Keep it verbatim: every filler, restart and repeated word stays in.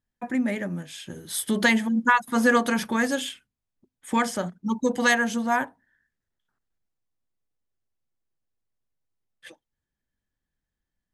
a primeira, mas eh, se tu tens vontade de fazer outras coisas, força, no que eu puder ajudar.